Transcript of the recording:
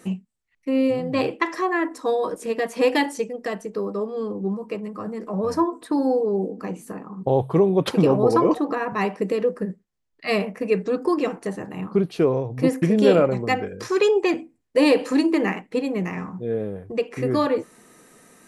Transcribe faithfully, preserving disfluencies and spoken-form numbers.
네. 음. 근데 딱 하나 저 제가 제가 지금까지도 너무 못 먹겠는 거는 네. 어성초가 있어요. 어, 그런 것도 그게 못 먹어요? 어성초가 말 그대로 그, 예, 그게 물고기 어자잖아요. 그렇죠. 물 그래서 비린내 그게 나는 건데. 약간 풀인데, 네, 불인데 나, 비린내 나요. 예. 근데 그게 그거를